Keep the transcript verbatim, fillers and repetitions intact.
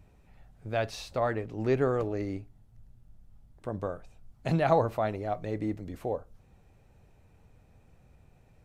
that started literally from birth. And now we're finding out maybe even before.